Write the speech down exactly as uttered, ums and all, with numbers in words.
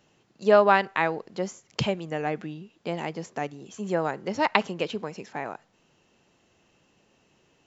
year one I would just camp in the library then I just study since year one that's why I can get three point six five what